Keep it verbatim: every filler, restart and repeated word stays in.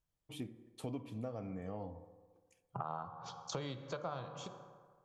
혹시 저도 빗나갔네요. 아, 저희 잠깐 쉬,